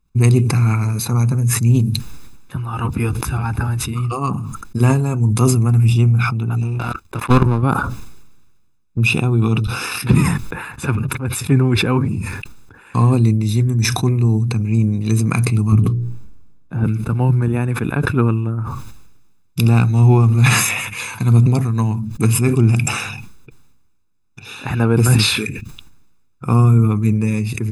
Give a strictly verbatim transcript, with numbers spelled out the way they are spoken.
بقالي بتاع سبع تمن سنين. يا نهار ابيض، سبع تمن سنين. اه لا لا، منتظم انا في الجيم الحمد لله. ده فورمه بقى. مش قوي برضه. سبع تمن سنين ومش قوي. اه لان الجيم مش كله تمرين، لازم اكل برضه. انت مهمل يعني في الاكل ولا؟ لا ما هو انا بتمرن اه بس باكل لا. احنا بس بنمشي. اه ما بيناش.